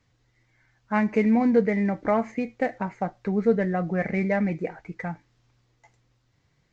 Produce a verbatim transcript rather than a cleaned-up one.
Anche il mondo del no profit ha fatto uso della guerriglia mediatica.